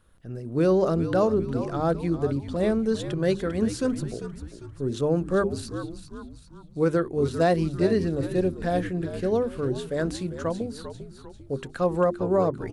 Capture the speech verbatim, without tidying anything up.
and they will undoubtedly argue that he planned this to make her insensible for his own purposes, whether it was that he did it in a fit of passion to kill her for his fancied troubles, or to cover up a robbery.